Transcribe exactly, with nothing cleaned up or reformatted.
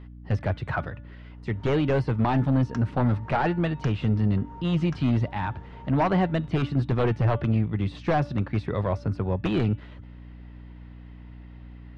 has got you covered. It's your daily dose of mindfulness in the form of guided meditations in an easy-to-use app. And while they have meditations devoted to helping you reduce stress and increase your overall sense of well-being,